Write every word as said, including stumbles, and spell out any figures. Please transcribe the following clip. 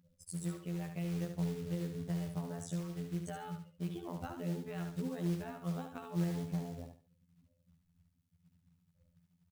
Studio Québec, de l'information, de guitare. Et on parle d'un hiver doux, un hiver record même au Canada.